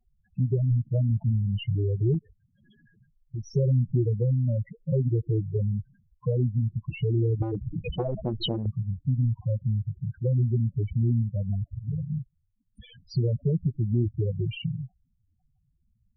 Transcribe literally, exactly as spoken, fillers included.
Ugyanígy vannak olyan is előadók, hogy szerencsére vannak egyre többen karizmatikus előadók, és sajtócsolnak, akik tudnak hatni, akik valógyanak, és még inkább átfoglalni. Szóval kezdjük egy jó kérdéssel.